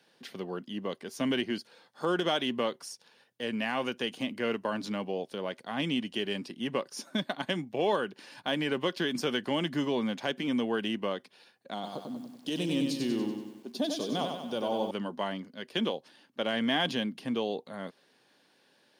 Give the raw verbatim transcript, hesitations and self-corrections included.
for the word ebook. It's somebody who's heard about ebooks, and now that they can't go to Barnes and Noble, they're like, I need to get into ebooks. I'm bored. I need a book to read. And so they're going to Google and they're typing in the word ebook, uh, getting into potentially, not that all of them are buying a Kindle, but I imagine Kindle uh,